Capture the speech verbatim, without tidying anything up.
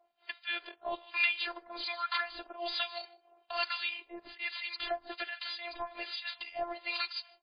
The world of nature becomes more aggressive, but also ugly. It's, it seems attractive, but at the same time, it's just everything looks